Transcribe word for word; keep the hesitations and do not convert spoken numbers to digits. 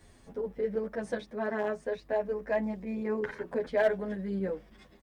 Тупи вилка со štvará, sa štá vilka nebijou, su kočargu nebijou.